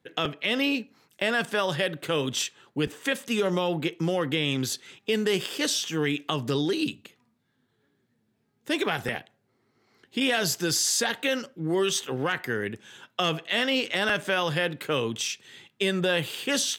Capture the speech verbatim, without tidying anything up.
of any N F L head coach with fifty or more, more games in the history of the league. Think about that. He has the second worst record of any N F L head coach in the history